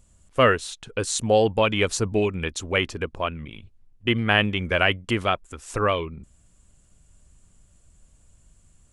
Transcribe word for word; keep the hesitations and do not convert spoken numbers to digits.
First, a small body of subordinates waited upon me, demanding that I give up the throne.